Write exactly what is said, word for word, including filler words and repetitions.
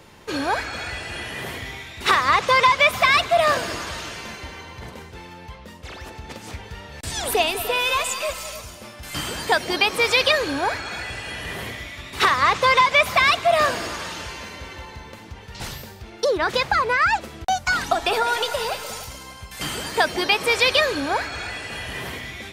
ハートラブサイクロン。先生らしく特別授業よ。ハートラブサイクロン。色気パないお手本を見て。特別授業よ。